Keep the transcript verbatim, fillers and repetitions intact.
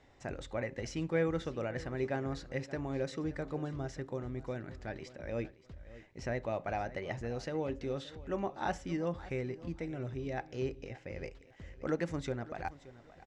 A los cuarenta y cinco euros o dólares americanos, este modelo se ubica como el más económico de nuestra lista de hoy. Es adecuado para baterías de doce voltios, plomo ácido, gel y tecnología E F B, por lo que funciona para